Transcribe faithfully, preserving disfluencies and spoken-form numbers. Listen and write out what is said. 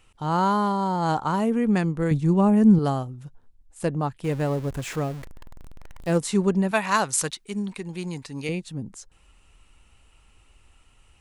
"Ah, I remember you are in love," said Machiavelli with a shrug. "Else you would never have such inconvenient engagements."